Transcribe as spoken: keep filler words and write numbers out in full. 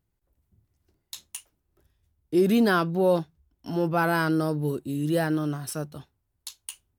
iri na abụọ mụbara anọ bụ iri anọ na asatọ.